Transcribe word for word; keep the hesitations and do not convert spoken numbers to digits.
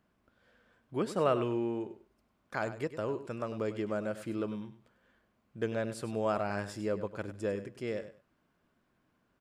Gue selalu kaget tahu tentang bagaimana film dengan semua rahasia bekerja itu kayak